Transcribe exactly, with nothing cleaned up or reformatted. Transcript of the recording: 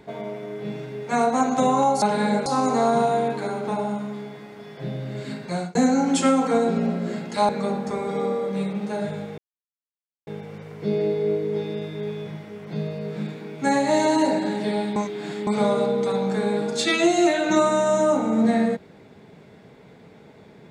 나만 너를 떠날까봐 나는 조금 단 것뿐인데 내게 물었던 그 질문에